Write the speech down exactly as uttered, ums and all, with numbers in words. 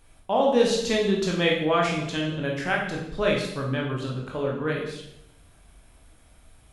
All this tended to make Washington an attractive place for members of the colored race.